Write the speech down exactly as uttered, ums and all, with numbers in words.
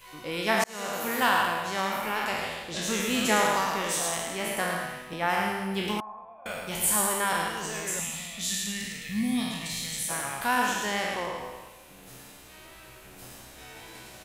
Ja się flaga, wziąłem flagę, żeby widział papież, że jestem, ja nie byłam, ja cały naród, żeby modlić się za każdego